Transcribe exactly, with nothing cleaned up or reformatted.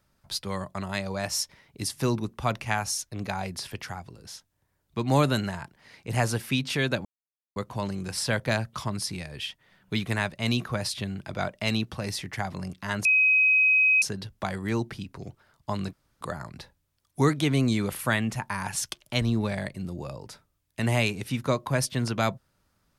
App Store on iOS is filled with podcasts and guides for travelers. But more than that, it has a feature that we're calling the Cerca Concierge, where you can have any question about any place you're traveling answered by real people on the ground. We're giving you a friend to ask anywhere in the world. And hey, if you've got questions about